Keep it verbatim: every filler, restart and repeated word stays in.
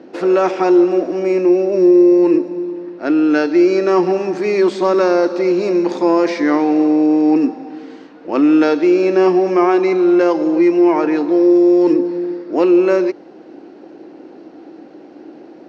أفلح المؤمنون الذين هم في صلاتهم خاشعون والذين هم عن اللغو معرضون والذين